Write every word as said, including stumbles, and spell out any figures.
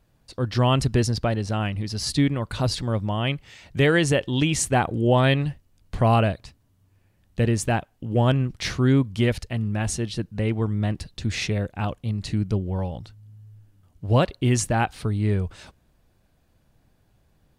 or drawn to Business by Design, who's a student or customer of mine, there is at least that one product that is that one true gift and message that they were meant to share out into the world. What is that for you?